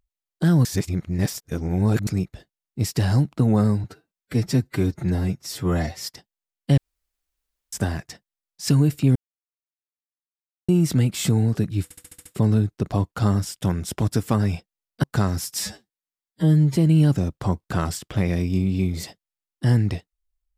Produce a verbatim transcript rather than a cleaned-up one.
Our simpness of sleep is to help the world get a good night's rest. It's that. So if you're, please make sure that you've followed the podcast on Spotify, Podcasts, and any other podcast player you use. And